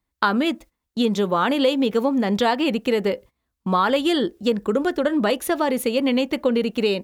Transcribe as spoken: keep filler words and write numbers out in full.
அமித், இன்று வானிலை மிகவும் நன்றாக இருக்கிறது. மாலையில் என் குடும்பத்துடன் பைக் சவாரி செய்ய நினைத்துக் கொண்டிருக்கிறேன்.